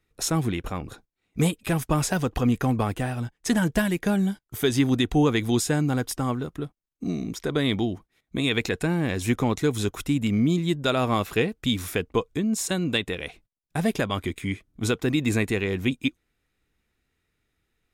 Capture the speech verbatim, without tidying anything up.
sans vous les prendre. Mais quand vous pensez à votre premier compte bancaire, tu sais, dans le temps à l'école, là, vous faisiez vos dépôts avec vos scènes dans la petite enveloppe. Là. Hum, c'était bien beau. Mais avec le temps, ce vieux compte-là vous a coûté des milliers de dollars en frais, puis vous ne faites pas une scène d'intérêt. Avec la Banque Q, vous obtenez des intérêts élevés et